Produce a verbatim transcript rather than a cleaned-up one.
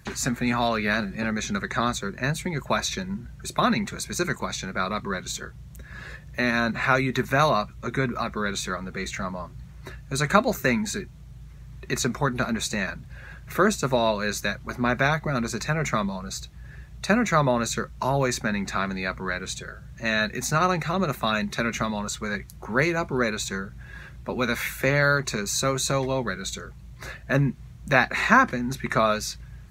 Symphony Hall again, an intermission of a concert, answering a question, responding to a specific question about upper register, and how you develop a good upper register on the bass trombone. There's a couple things that it's important to understand. First of all is that with my background as a tenor trombonist, tenor trombonists are always spending time in the upper register. And it's not uncommon to find tenor trombonists with a great upper register, but with a fair to so-so low register. And that happens because